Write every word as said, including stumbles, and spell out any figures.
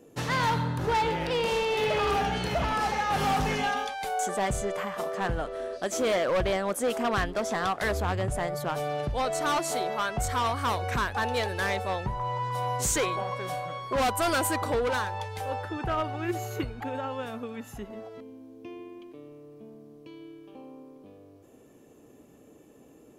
实在是太好看了，而且我连我自己看完都想要二刷跟三刷。我超喜欢，超好看，他念的那一封信，我真的是哭烂，我哭到不行，哭到不能呼吸。